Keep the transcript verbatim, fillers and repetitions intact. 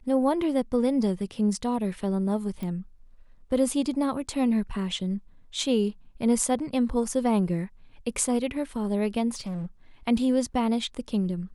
No wonder that Belinda, the king's daughter, fell in love with him. But as he did not return her passion, she, in a sudden impulse of anger, excited her father against him, and he was banished the kingdom.